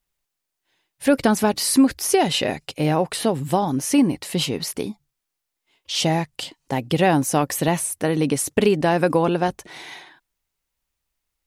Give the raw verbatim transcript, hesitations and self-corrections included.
Fruktansvärt smutsiga kök är jag också vansinnigt förtjust i. Kök där grönsaksrester ligger spridda över golvet